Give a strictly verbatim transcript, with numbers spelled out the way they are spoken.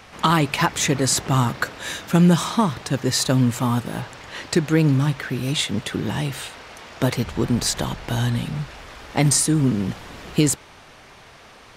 I captured a spark from the heart of the Stone Father to bring my creation to life, but it wouldn't stop burning, and soon his